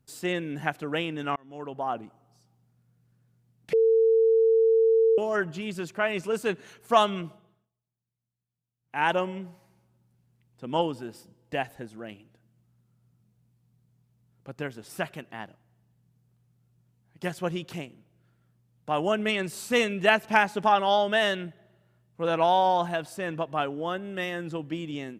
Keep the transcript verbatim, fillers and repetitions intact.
sin have to reign in our mortal bodies. Lord Jesus Christ, listen, from Adam to Moses, death has reigned. But there's a second Adam. Guess what? He came. By one man's sin, death passed upon all men, for that all have sinned. But by one man's obedience,